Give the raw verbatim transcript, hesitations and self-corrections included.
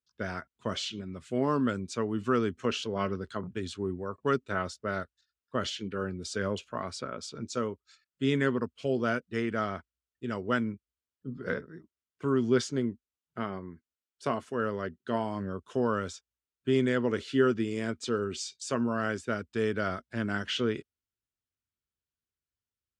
that question in the form. And so we've really pushed a lot of the companies we work with to ask that question during the sales process. And so being able to pull that data, you know, when uh, through listening um, software like Gong or Chorus, being able to hear the answers, summarize that data, and actually